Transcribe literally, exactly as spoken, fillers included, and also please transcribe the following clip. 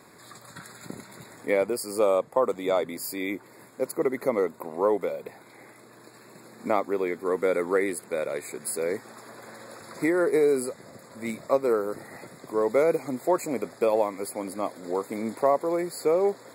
Yeah, this is a part of the I B C. That's going to become a grow bed. Not really a grow bed, a raised bed, I should say. Here is the other grow bed. Unfortunately, the bell on this one's not working properly, so